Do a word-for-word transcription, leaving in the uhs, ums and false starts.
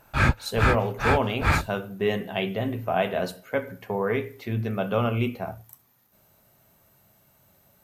Several drawings have been identified as preparatory to the Madonna Lita.